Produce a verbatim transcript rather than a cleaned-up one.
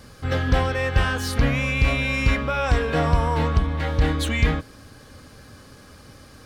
In the morning I sleep alone. Sweet